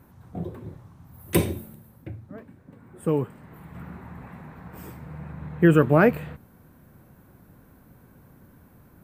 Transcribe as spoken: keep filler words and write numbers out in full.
Alright, so here's our blank.